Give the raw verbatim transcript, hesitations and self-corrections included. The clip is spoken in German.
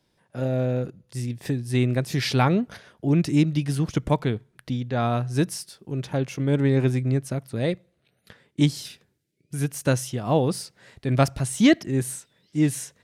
Äh, sie f- sehen ganz viel Schlangen und eben die gesuchte Pockel, die da sitzt und halt schon mehr oder weniger resigniert sagt, so, hey, ich sitze das hier aus. Denn was passiert ist, ist,